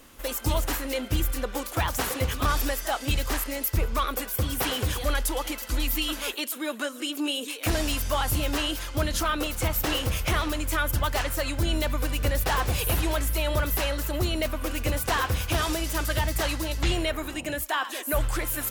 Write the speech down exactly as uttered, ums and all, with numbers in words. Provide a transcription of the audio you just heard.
Face girls listening, beast in the booth, crowds listening. Mom's messed up, need a christening, spit rhymes, it's easy. When I talk, it's greasy, it's real, believe me. Killing these bars, hear me, wanna try me, test me. How many times do I gotta tell you, we ain't never really gonna stop? If you understand what I'm saying, listen, we ain't never really gonna stop. How many times I gotta tell you, we ain't, we ain't never really gonna stop? No Chris is